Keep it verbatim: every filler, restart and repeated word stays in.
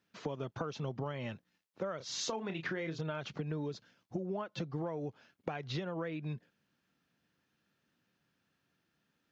for the personal brand. There are so many creators and entrepreneurs who want to grow by generating